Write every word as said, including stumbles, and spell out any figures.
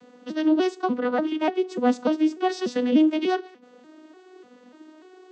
De nubes con probabilidad de chubascos dispersos en el interior.